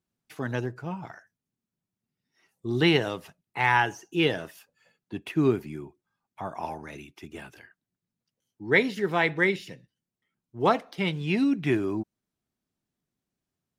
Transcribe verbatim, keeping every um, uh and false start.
for another car. Live as if the two of you are already together. Raise your vibration. What can you do